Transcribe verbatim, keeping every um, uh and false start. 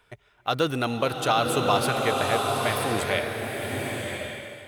عدد نمبر چار سو باسٹھ کے تحت محفوظ ہے۔